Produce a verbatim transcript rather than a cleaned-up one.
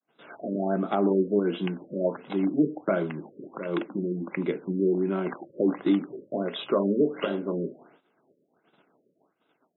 um, alloy version of the whip bones. So, you know, you can get some really nice, tasty, uh, strong whip bones on it.